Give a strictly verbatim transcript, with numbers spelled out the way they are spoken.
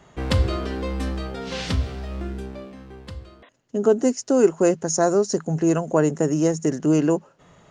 En contexto, el jueves pasado se cumplieron cuarenta días del duelo